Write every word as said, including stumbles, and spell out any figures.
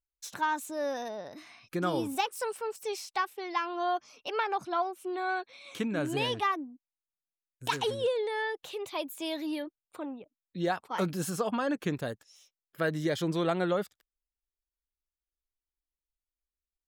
Straße, genau. Die sechsundfünfzig Staffel lange, immer noch laufende, Kinderserie. Mega geile Kindheitsserie von mir. Ja, und das ist auch meine Kindheit, weil die ja schon so lange läuft.